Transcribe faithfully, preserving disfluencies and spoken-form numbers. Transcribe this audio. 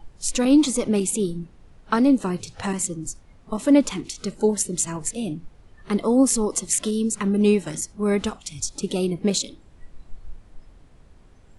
Strange as it may seem, uninvited persons often attempted to force themselves in, and all sorts of schemes and manoeuvres were adopted to gain admission.